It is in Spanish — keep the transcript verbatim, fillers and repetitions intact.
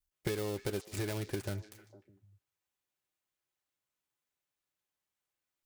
Pero, pero sí sería muy interesante.